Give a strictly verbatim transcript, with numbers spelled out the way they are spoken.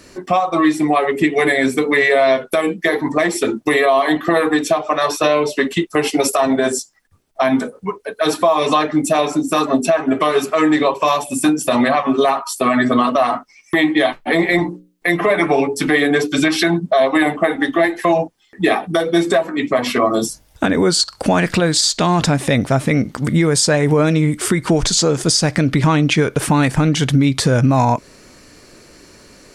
Part of the reason why we keep winning is that we uh, don't get complacent. We are incredibly tough on ourselves. We keep pushing the standards. And as far as I can tell, since two thousand ten, the boat has only got faster since then. We haven't lapsed or anything like that. I mean, yeah, in, in, incredible to be in this position. Uh, we're incredibly grateful. Yeah, there's definitely pressure on us. And it was quite a close start, I think. I think U S A were only three quarters of a second behind you at the five hundred metre mark.